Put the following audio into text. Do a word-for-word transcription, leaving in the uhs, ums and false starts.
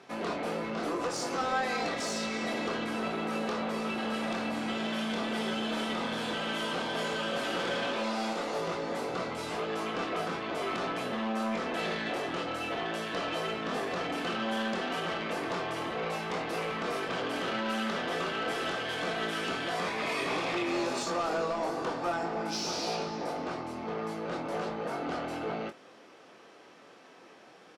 this night. Trial on the bench.